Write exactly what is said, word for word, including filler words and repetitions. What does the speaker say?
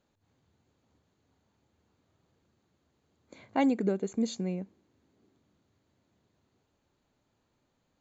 анекдоты смешные